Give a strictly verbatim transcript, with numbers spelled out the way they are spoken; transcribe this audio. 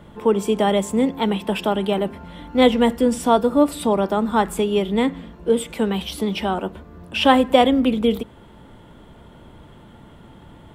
Polis idarəsinin əməkdaşları gəlib. Nəcməddin Sadıqov sonradan hadisə yerinə öz köməkçisini çağırıb. Şahidlərin bildirdiyi